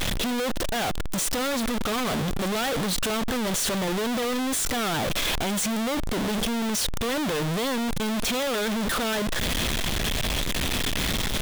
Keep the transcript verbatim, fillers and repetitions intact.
He looked up. The stars were gone. The light was dropping as from a window in the sky. As he looked, it became a splendor. Then, in terror, he cried,